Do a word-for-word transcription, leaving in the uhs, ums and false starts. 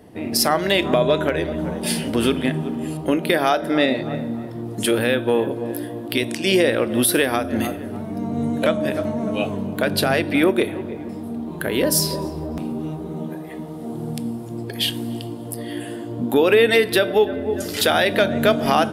सामने एक बाबा खड़े बुजुर्ग हैं, उनके हाथ में जो है वो केतली है और दूसरे हाथ में कप है। कहा चाय पियोगे? कहा यस। गोरे ने जब वो चाय का कप हाथ